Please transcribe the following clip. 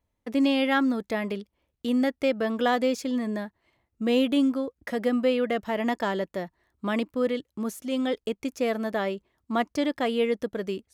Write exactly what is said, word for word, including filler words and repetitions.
പതിനേഴാം നൂറ്റാണ്ടിൽ ഇന്നത്തെ ബംഗ്ലാദേശിൽ നിന്ന് മെയ്ഡിംഗു ഖഗെംബയുടെ ഭരണകാലത്ത് മണിപ്പൂരിൽ മുസ്ലീങ്ങൾ എത്തിച്ചേർന്നതായി മറ്റൊരു കൈയെഴുത്തുപ്രതി